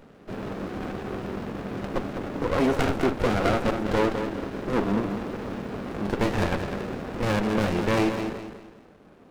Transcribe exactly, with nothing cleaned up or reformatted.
อายุสามสิบกว่าแล้วครับโดยผมผมจะไปหางานใหม่ได้